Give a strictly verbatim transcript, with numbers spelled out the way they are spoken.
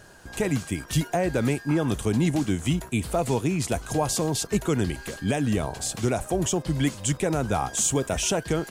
Qualité qui aide à maintenir notre niveau de vie et favorise la croissance économique. L'Alliance de la fonction publique du Canada souhaite à chacun